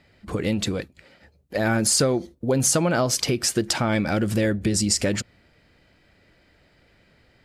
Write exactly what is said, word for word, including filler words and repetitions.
put into it. And so when someone else takes the time out of their busy schedule